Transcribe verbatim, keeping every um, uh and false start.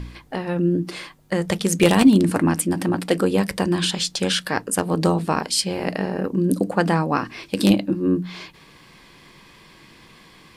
um, takie zbieranie informacji na temat tego, jak ta nasza ścieżka zawodowa się um, układała, jakie um,